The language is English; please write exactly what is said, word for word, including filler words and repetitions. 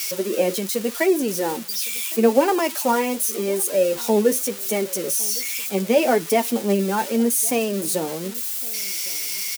over the edge into the crazy zone. You know, one of my clients is a holistic dentist, and they are definitely not in the sane zone.